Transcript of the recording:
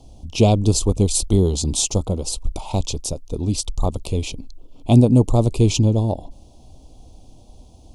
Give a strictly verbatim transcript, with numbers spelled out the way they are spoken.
jabbed us with their spears and struck at us with the hatchets at the least provocation, and at no provocation at all.